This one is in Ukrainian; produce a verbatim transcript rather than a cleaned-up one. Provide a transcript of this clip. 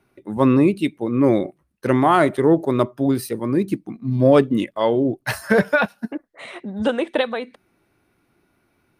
вони, типу, ну, тримають руку на пульсі, вони, типу, модні, ау. До них треба йти.